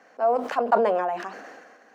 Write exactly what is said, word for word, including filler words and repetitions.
แล้วทำตำแหน่งอะไรคะ